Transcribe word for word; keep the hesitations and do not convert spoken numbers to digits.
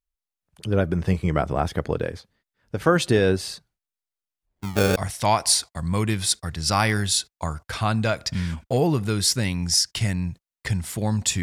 that I've been thinking about the last couple of days. The first is the our thoughts, our motives, our desires, our conduct, mm. all of those things can conform to